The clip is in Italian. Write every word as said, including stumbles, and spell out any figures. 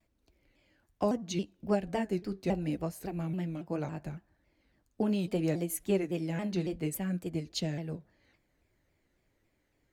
Oggi guardate tutti a me, vostra mamma immacolata. Unitevi alle schiere degli angeli e dei santi del cielo.